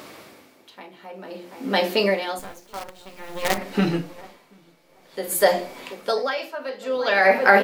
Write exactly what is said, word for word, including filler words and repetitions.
try and hide my, my fingernails I was polishing earlier. This is the, the life of a jeweler. Our